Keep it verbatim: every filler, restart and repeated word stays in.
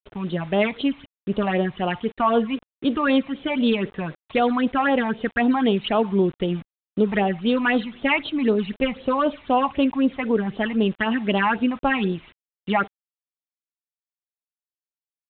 com diabetes, intolerância à lactose e doença celíaca, que é uma intolerância permanente ao glúten. No Brasil, mais de sete milhões de pessoas sofrem com insegurança alimentar grave no país. De